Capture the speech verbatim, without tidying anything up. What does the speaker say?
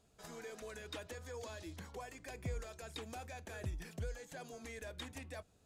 Tule mwone katefe wali, wali kakelo akasumaka kali, lole shamumira biti tap.